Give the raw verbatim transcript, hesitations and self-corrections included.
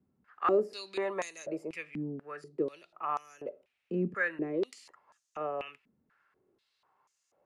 Also, bear in mind that this interview was done on April ninth, um,